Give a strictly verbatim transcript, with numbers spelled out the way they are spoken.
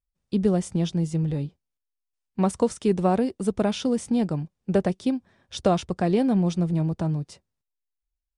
и белоснежной землей. Московские дворы запорошило снегом, да таким, что аж по колено можно в нем утонуть.